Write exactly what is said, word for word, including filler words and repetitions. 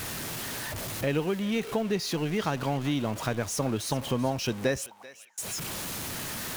Elle reliait Condé-sur-Vire à Granville en traversant le centre-Manche d'est.